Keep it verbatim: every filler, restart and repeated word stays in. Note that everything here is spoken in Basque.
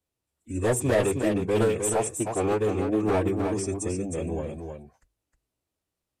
Idazlearekin bere zazpi kolore liburuari buruz hitz egin genuen.